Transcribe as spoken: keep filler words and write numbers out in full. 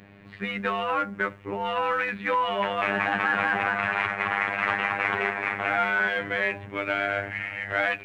Sea Dog, the floor is yours. Hi, mates, but I... Right